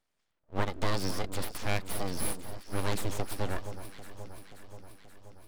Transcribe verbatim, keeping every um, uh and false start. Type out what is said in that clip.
What it does is it just tracks his relationships that are